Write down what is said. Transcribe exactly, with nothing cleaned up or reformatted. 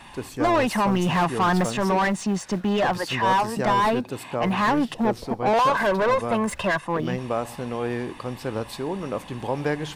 Lori told me how fond Mister Lawrence used to be of the child who died and how he kept all her little things carefully.